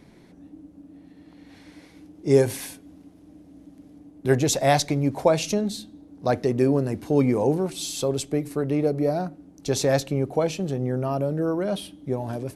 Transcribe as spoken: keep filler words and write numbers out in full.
If they're just asking you questions, like they do when they pull you over, so to speak, for a D W I, just asking you questions and you're not under arrest, you don't have a